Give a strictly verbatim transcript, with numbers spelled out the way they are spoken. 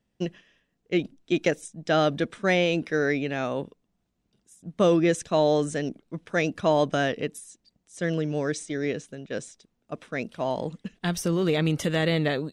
it, it gets dubbed a prank or, you know, bogus calls and a prank call, but it's certainly more serious than just a prank call. Absolutely. I mean, to that end, uh,